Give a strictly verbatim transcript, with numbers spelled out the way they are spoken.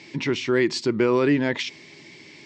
interest rate stability next year.